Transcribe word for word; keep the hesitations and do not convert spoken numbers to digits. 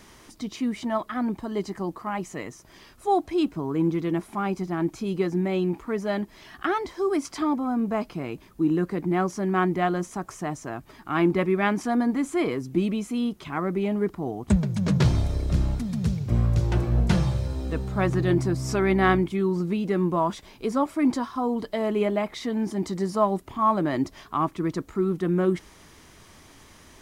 Institutional and political crisis. Four people injured in a fight at Antigua's main prison. And who is Thabo Mbeki? We look at Nelson Mandela's successor. I'm Debbie Ransom and this is B B C Caribbean Report. The president of Suriname, Jules Wiedenbosch, is offering to hold early elections and to dissolve parliament after it approved a motion